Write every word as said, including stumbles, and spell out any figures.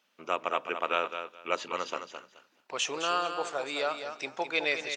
da para preparar la Semana Santa? Pues una cofradía, el tiempo que necesita